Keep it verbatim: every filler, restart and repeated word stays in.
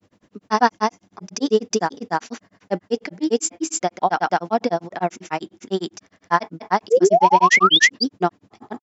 But the day itself, the bakery says that the order would arrive late, but it was eventually not.